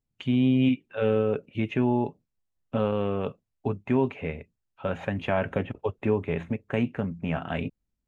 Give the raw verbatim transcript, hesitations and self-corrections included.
कि अ, ये जो अ, उद्योग है, अ, संचार का जो उद्योग है, इसमें कई कंपनियां आई।